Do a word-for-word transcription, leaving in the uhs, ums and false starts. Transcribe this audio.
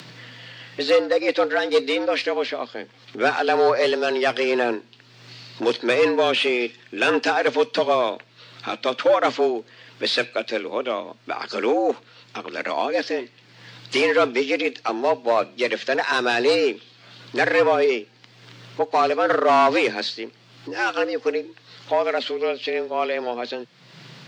زندگیتون رنگ دین داشته باشه آخه. و علموا علما یقینا، مطمئن باشید. لن تعرفوا التقی حتی تعرفوا بسبقة الهدى بعقلوه، عقل رعایت. دین را بگیرید اما با گرفتن عملی نه روایی. ما غالبا راوی هستیم، نقل میکنیم قال رسول الله چنین قال امام حسن